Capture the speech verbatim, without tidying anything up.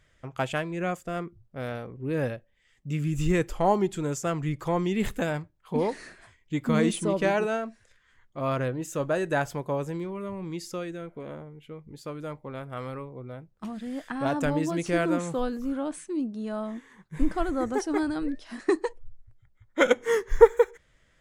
قشنگ میرفتم روی دیویدی تا میتونستم ریکا میریختم، خب ریکایش میکردم. آره میسا بعد دستمال کاغذی میوردم و میساییدم کلا شو میسابیدم کلا همه رو کلا. آره بعد تمیز میکردم. سالزی راست میگی ها، این کارو داداش منم میکرد.